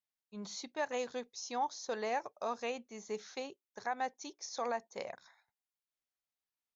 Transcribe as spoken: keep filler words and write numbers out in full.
Une super-éruption solaire aurait des effets dramatiques sur la Terre.